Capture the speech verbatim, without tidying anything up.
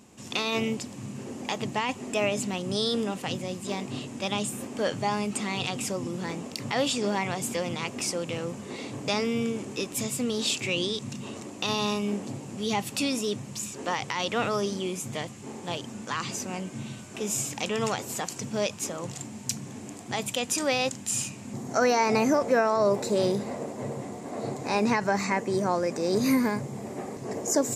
And at the back there is my name, Nur Faizah Izzian. Then I put Valentine X O Luhan. I wish Luhan was still in X O though. Then it's Sesame Street, and we have two zips, but I don't really use the like last one because I don't know what stuff to put, so let's get to it. Oh yeah, and I hope you're all okay and have a happy holiday. So